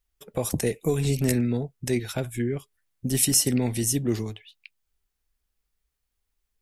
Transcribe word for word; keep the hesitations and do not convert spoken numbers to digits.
portait originellement des gravures difficilement visibles aujourd'hui.